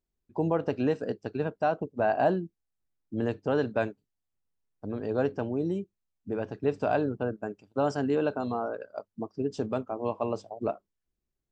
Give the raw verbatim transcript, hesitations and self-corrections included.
يكون برضه تكلفه التكلفه بتاعته تبقى اقل من الاقتراض البنكي. تمام، الايجار التمويلي بيبقى تكلفته اقل من الاقتراض البنكي. فده مثلا ليه يقول لك انا ما ما اقترضتش البنك على طول اخلص الحوار، لا،